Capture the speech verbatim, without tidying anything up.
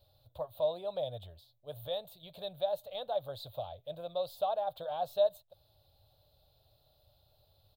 Portfolio managers. With Vint, you can invest and diversify into the most sought-after assets.